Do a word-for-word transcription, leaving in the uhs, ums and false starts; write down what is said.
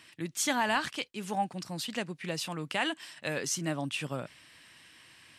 le tir à l'arc et vous rencontrez ensuite la population locale. Euh, c'est une aventure... Euh